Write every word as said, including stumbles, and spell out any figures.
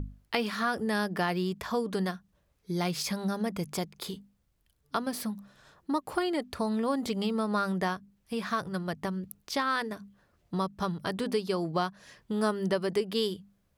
ꯑꯩꯍꯥꯛꯅ ꯒꯥꯔꯤ ꯊꯧꯗꯨꯅ ꯂꯥꯏꯁꯪ ꯑꯃꯗ ꯆꯠꯈꯤ ꯑꯃꯁꯨꯡ ꯃꯈꯣꯏꯅ ꯊꯣꯡ ꯂꯣꯟꯗ꯭ꯔꯤꯉꯩ ꯃꯃꯥꯡꯗ ꯑꯩꯍꯥꯛꯅ ꯃꯇꯝ ꯆꯥꯅ ꯃꯐꯝ ꯑꯗꯨꯗ ꯌꯧꯕ ꯉꯝꯗꯕꯗꯒꯤ